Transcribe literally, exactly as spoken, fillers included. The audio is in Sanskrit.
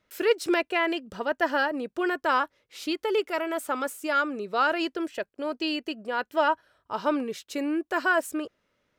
ऴ्रिज् मेक्यानिक् भवतः निपुणता शीतलीकरणसमस्यां निवारयितुं शक्नोति इति ज्ञात्वा अहं निश्चिन्तः अस्मि।